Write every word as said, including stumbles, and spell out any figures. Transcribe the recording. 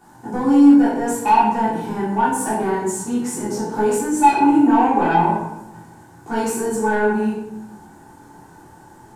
I believe that this Advent hymn once again speaks into places that we know well, places where we